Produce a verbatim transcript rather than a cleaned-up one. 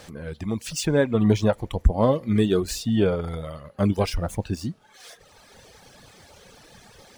euh, des mondes fictionnels dans l'imaginaire contemporain, mais il y a aussi euh, un ouvrage sur la fantasy.